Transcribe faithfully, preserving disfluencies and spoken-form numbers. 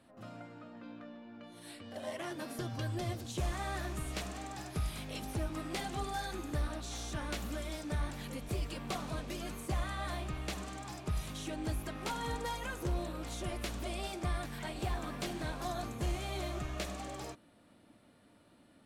Той ранок зупинив час, і в цьому не була наша вина. Ти тільки пообіцяй, що не з тобою не розлучить війна, а я один на один.